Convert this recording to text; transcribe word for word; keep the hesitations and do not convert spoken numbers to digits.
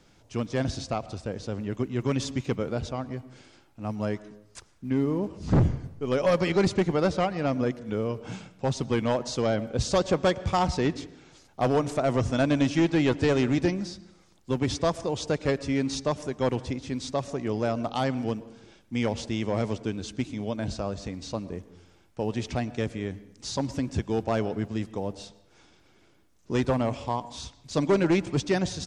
John, Genesis chapter thirty-seven, you're, go- you're going to speak about this, aren't you? And I'm like, no. They're like, oh, but you're going to speak about this, aren't you? And I'm like, no, possibly not. So um, it's such a big passage, I won't fit everything in. And as you do your daily readings, there'll be stuff that will stick out to you and stuff that God will teach you and stuff that you'll learn that I won't, me or Steve or whoever's doing the speaking won't necessarily say on Sunday. But we'll just try and give you something to go by what we believe God's laid on our hearts. So I'm going to read with Genesis